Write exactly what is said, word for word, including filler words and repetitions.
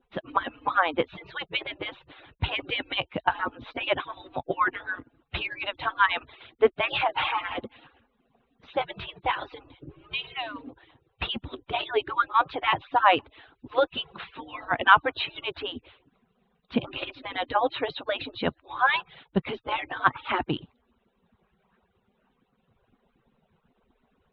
my mind that since we've been in this pandemic um, stay-at-home order period of time, that they have had seventeen thousand new people daily going onto that site looking for an opportunity to engage in an adulterous relationship. Why? Because they're not happy.